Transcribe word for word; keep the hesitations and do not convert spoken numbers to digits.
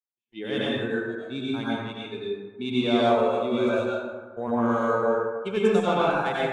you're in it, or anytime you needed media, or you as a foreigner, or even someone I